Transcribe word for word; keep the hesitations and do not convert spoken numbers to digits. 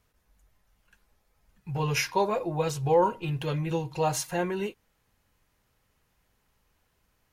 Volochkova was born into a middle-class family.